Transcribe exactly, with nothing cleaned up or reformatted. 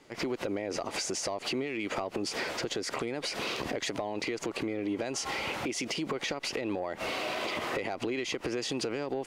Directly with the mayor's office to solve community problems such as cleanups, extra volunteers for community events, A C T workshops, and more. They have leadership positions available